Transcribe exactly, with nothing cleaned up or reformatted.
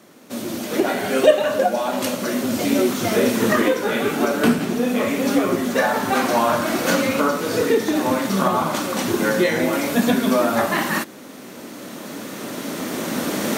They're going to uh,